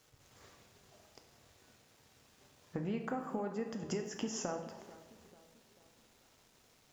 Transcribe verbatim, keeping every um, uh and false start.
вика ходит в детский сад